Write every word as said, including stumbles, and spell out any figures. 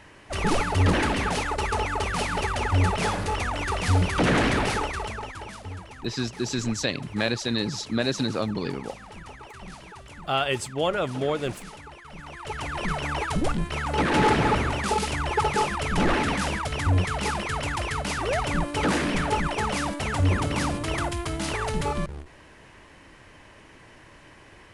This is this is insane. Medicine is medicine is unbelievable. Uh, it's one of more than.